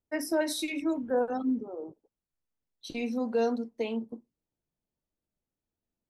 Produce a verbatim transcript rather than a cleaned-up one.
Pessoas te julgando, te julgando o tempo